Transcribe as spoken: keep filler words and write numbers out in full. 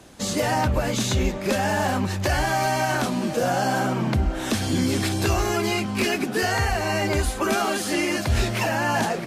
По щекам, там, там никто никогда не спросит, как